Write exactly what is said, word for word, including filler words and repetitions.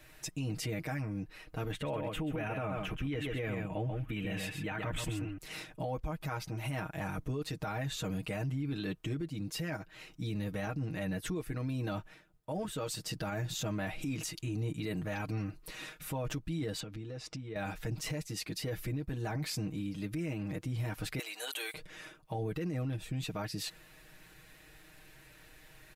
En til ad gangen, der består af de to værter, Tobias Bjerg og Vilas Jacobsen. Og podcasten her er både til dig, som gerne lige vil dyppe dine tær i en verden af naturfænomener, og så også til dig, som er helt inde i den verden. For Tobias og Vilas, de er fantastiske til at finde balancen i leveringen af de her forskellige neddyk. Og den evne, synes jeg faktisk,